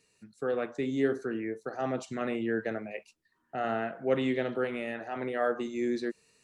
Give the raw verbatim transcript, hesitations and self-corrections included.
for like the year for you, for how much money you're going to make. Uh, what are you going to bring in? How many R V Us are